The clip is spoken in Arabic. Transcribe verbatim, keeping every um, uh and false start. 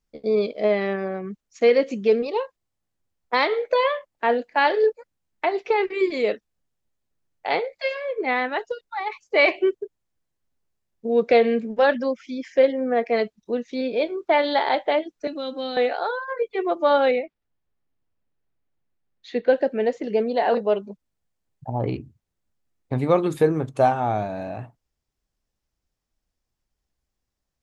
إيه، آم، سيدتي الجميلة، أنت الكلب الكبير، أنت نعمة وإحسان. وكان برضو في فيلم كانت بتقول فيه أنت اللي قتلت بابايا، آه يا بابايا. شويكار كانت من الناس الجميلة قوي برضو. ده حقيقي. كان في برضو الفيلم بتاع